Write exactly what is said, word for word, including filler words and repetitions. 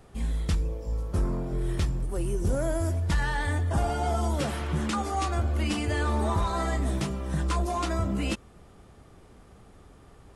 The way you look at, oh, I wanna be that one. I wanna be